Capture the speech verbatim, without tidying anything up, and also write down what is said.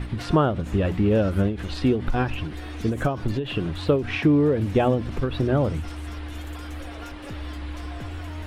He smiled at the idea of any concealed passion in the composition of so sure and gallant a personality.